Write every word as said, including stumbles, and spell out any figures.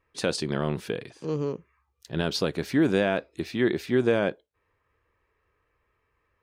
testing their own faith. Mm-hmm. And I was like, if you're that, if you're, if you're that